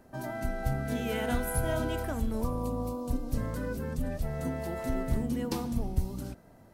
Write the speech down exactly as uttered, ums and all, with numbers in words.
que era o céu Nicanor.